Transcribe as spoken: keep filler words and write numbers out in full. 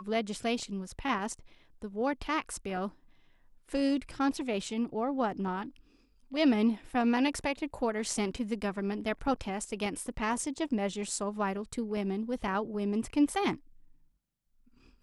legislation was passed, the war tax bill, food conservation, or whatnot, women from unexpected quarters sent to the government their protest against the passage of measures so vital to women without women's consent.